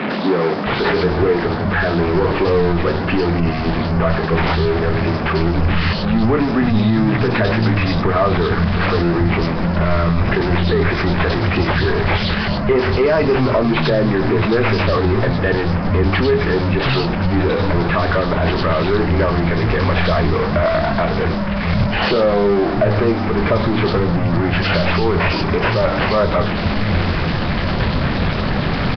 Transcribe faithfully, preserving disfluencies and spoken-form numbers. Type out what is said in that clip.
you know, there's a way of handling workflows like P O Ds, docker posting, everything between. You wouldn't really use the ChatGPT browser for any reason, because um, it's basically the ChatGPT experience. If A I doesn't understand your business, it's already embedded into it, and just sort of use it as an attack on as a browser, you're not really going to get much value uh, out of it. So I think for the companies who are going to be really successful, it's, it's not, it's not about